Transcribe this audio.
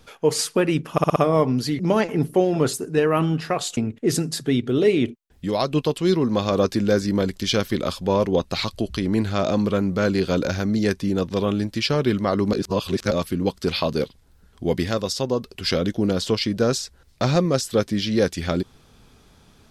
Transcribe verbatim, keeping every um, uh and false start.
or sweaty palms might inform us that their untrusting isn't to be believed. يعد تطوير المهارات اللازمة لاكتشاف الأخبار والتحقق منها أمرا بالغ الأهمية نظرا لانتشار المعلومات في الوقت الحاضر. وبهذا الصدد تشاركنا سوشيداس أهم استراتيجياتها